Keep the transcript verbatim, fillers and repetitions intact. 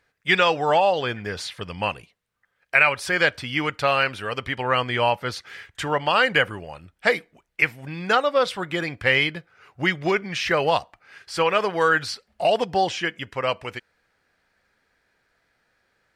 You know, we're all in this for the money. And I would say that to you at times or other people around the office to remind everyone, hey, if none of us were getting paid, we wouldn't show up. So in other words, all the bullshit you put up with